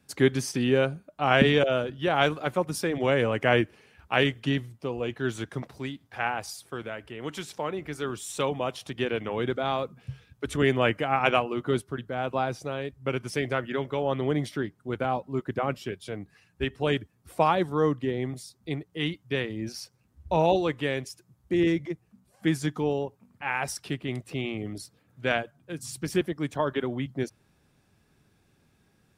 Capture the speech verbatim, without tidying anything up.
It's good to see you. I uh, yeah, I, I felt the same way. Like I, I gave the Lakers a complete pass for that game, which is funny because there was so much to get annoyed about. Between like I thought Luka was pretty bad last night, but at the same time, you don't go on the winning streak without Luka Doncic. And they played five road games in eight days, all against big, physical, ass-kicking teams that specifically target a weakness